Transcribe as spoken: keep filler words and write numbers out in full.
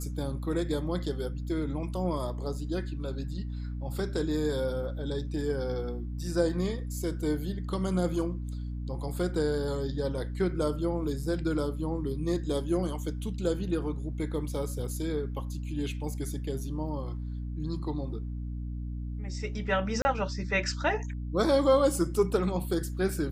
c'était un collègue à moi qui avait habité longtemps à Brasilia qui me l'avait dit. En fait, elle, est, euh, elle a été euh, designée, cette ville, comme un avion. Donc en fait, il euh, y a la queue de l'avion, les ailes de l'avion, le nez de l'avion, et en fait, toute la ville est regroupée comme ça. C'est assez euh, particulier. Je pense que c'est quasiment euh, unique au monde. Mais c'est hyper bizarre, genre c'est fait exprès ? Ouais, ouais, ouais, c'est totalement fait exprès. C'est